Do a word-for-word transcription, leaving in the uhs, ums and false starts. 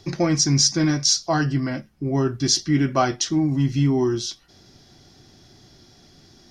Some points in Stinnett's argument were disputed by two reviewers.